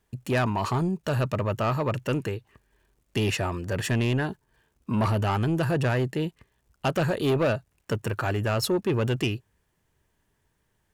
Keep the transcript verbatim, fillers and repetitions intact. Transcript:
इत्या महान्तः पर्वताः वर्तन्ते, तेषां दर्शनेन महदानन्दः जायते। अतः एव तत्र कालिदासोऽपि वदति